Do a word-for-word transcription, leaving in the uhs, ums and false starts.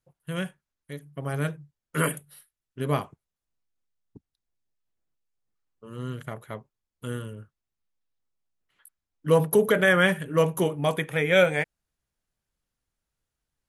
ใช่ไหมเอ๊ะประมาณนั้นหรือเปล่าอืมครับครับเออรวมกรุ๊ปกันได้ไหมรวมกลุ่มมัลติเพลเยอร์ไง